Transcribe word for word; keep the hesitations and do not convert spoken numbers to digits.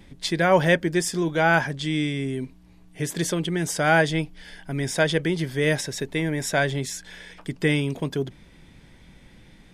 Tirar o rap desse lugar de restrição de mensagem. A mensagem é bem diversa. Você tem mensagens que têm conteúdo